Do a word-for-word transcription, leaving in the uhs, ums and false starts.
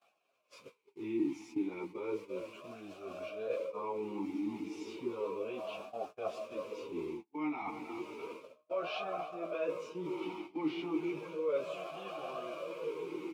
Et c'est la base de tous les objets arrondis cylindriques en perspective. Voilà. Prochaine thématique, prochain tuto à suivre.